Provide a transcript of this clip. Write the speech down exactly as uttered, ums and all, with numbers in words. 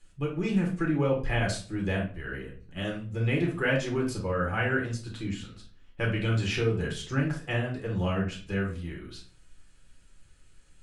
But we have pretty well passed through that period, and the native graduates of our higher institutions have begun to show their strength and enlarge their views.